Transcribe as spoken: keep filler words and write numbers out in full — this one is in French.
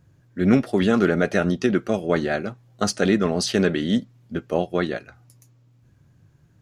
Le nom provient de la maternité de Port-Royal, installée dans l'ancienne abbaye de Port-Royal.